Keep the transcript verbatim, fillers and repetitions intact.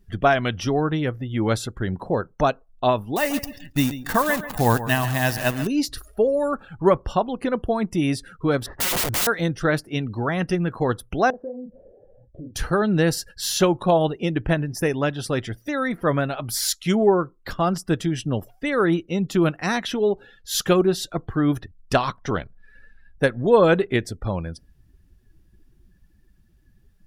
by a majority of the U S Supreme Court. But of late, the current court now has at least four Republican appointees who have their interest in granting the court's blessing to turn this so-called independent state legislature theory from an obscure constitutional theory into an actual SCOTUS-approved doctrine that would, its opponents